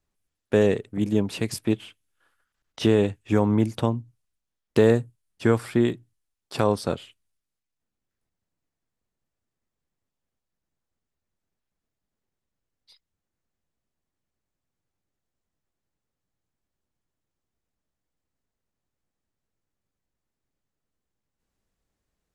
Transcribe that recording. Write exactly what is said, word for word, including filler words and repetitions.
B. William Shakespeare, C. John Milton, D. Geoffrey Chaucer.